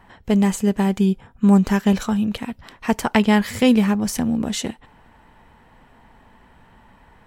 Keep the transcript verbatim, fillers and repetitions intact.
به نسل بعدی منتقل خواهیم کرد، حتی اگر خیلی حواسمون باشه.